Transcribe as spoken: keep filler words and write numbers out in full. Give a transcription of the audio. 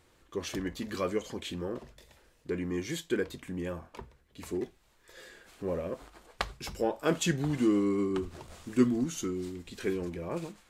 quand je fais mes petites gravures tranquillement, d'allumer juste la petite lumière qu'il faut. Voilà. Je prends un petit bout de, de mousse euh, qui traînait dans le garage. Hein.